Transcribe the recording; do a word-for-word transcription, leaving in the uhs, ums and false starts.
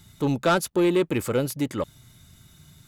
तुमकांच पयलें प्रिफरन्स दितलो.